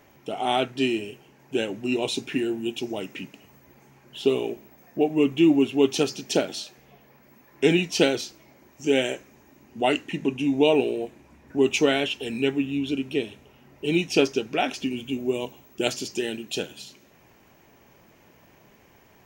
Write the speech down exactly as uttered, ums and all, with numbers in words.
the idea that we are superior to white people. So what we'll do is we'll test the test. Any test that white people do well on, we'll trash and never use it again. Any test that black students do well, that's the standard test.